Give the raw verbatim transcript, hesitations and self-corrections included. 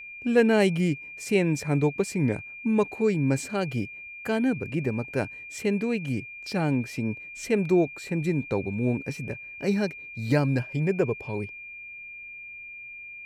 ꯂꯅꯥꯏꯒꯤ ꯁꯦꯟ ꯁꯥꯟꯗꯣꯛꯄꯁꯤꯡꯅ ꯃꯈꯣꯏ ꯃꯁꯥꯒꯤ ꯀꯥꯟꯅꯕꯒꯤꯗꯃꯛꯇ ꯁꯦꯟꯗꯣꯏꯒꯤ ꯆꯥꯡꯁꯤꯡ ꯁꯦꯝꯗꯣꯛ-ꯁꯦꯝꯖꯤꯟ ꯇꯧꯕ ꯃꯋꯣꯡ ꯑꯁꯤꯗ ꯑꯩꯍꯥꯛ ꯌꯥꯝꯅ ꯍꯩꯅꯗꯕ ꯐꯥꯎꯏ ꯫